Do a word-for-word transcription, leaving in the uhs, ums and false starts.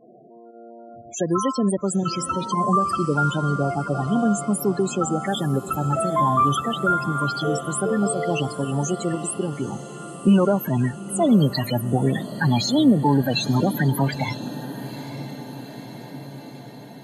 Przed użyciem zapoznaj się z treścią ulotki dołączonej do opakowania bądź skonsultuj się z lekarzem lub farmaceutą, gdyż każdy lek niewłaściwie stosowany zagraża Twojemu życiu lub zdrowiu. Nurofen celnie trafia w ból, a na silny ból weź Nurofen Forte.